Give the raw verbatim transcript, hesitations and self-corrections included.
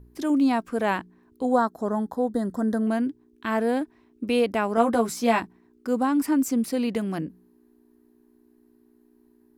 रौनियाफोरा औवा खरंखौ बेंखनदोंमोन आरो बे दावराव दावसिया गोबां सानसिम सोलिदोंमोन।